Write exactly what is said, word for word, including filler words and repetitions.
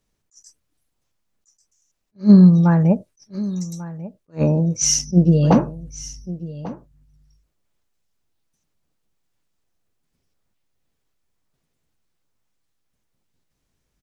Mm, vale, mm, vale, pues bien, pues bien.